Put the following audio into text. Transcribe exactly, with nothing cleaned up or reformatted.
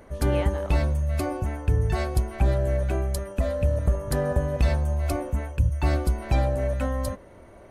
piano,